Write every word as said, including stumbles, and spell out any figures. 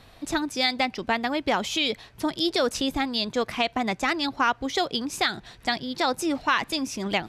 枪击案，但主办单位表示，从一九七三年就开办的嘉年华不受影响，将依照计划进行两